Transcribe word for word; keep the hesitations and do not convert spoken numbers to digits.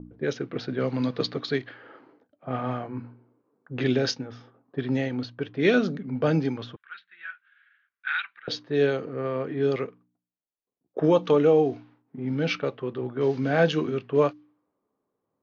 ir prasidėjo mano tas toksai um, gilesnis tyrinėjimas pirties, bandymas suprasti ją, perprasti uh, ir kuo toliau į mišką, tuo daugiau medžių ir tuo